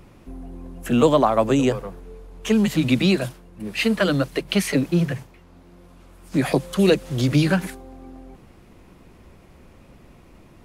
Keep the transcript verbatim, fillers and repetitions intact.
في اللغة العربية كلمة الجبيرة. مش انت لما بتتكسر ايدك بيحطوا لك جبيرة؟